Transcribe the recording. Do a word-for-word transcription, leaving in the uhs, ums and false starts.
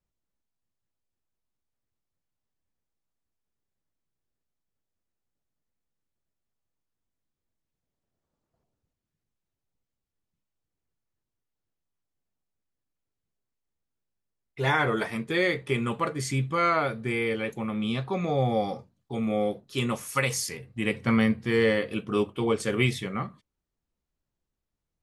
Claro, la gente que no participa de la economía como, como quien ofrece directamente el producto o el servicio, ¿no?